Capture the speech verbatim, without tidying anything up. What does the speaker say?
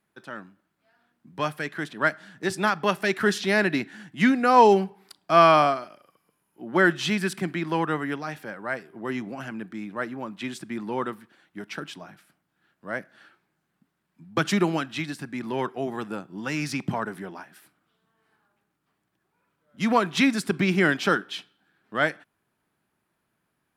the term. Buffet Christian, right? It's not buffet Christianity. You know uh, where Jesus can be Lord over your life at, right? Where you want him to be, right? You want Jesus to be Lord of your church life, right? But you don't want Jesus to be Lord over the lazy part of your life. You want Jesus to be here in church, right?